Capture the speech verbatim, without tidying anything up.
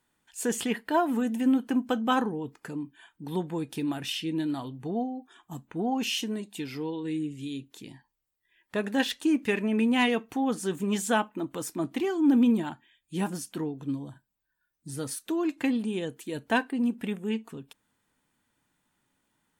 со слегка выдвинутым подбородком, глубокие морщины на лбу, опущены тяжелые веки. Когда шкипер, не меняя позы, внезапно посмотрел на меня, я вздрогнула. За столько лет я так и не привыкла